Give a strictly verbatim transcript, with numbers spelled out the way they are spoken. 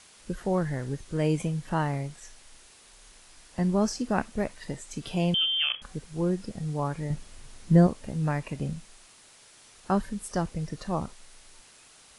before her with blazing fires, and whilst she got breakfast he came with wood and water, milk and marketing, often stopping to talk.